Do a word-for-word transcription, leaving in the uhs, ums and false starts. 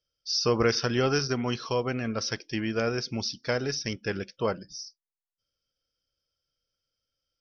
Sobresalió desde muy joven en las actividades musicales e intelectuales.